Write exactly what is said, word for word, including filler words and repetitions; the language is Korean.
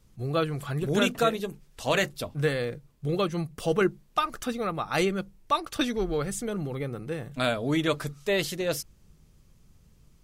뭔가 좀 관객들한테 몰입감이 좀 덜했죠. 네, 뭔가 좀 버블 빵 터지거나 뭐 아이엠에프 빵 터지고 뭐 했으면 모르겠는데. 네, 오히려 그때 시대였.